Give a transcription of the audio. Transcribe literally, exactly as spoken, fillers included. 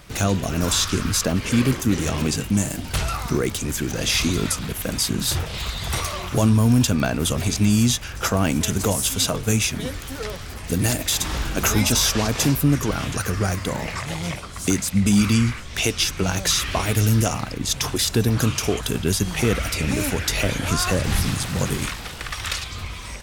Albino skin stampeded through the armies of men, breaking through their shields and defenses. One moment, a man was on his knees, crying to the gods for salvation. The next, a creature swiped him from the ground like a ragdoll. Its beady, pitch-black, spiderling eyes twisted and contorted as it peered at him before tearing his head from his body.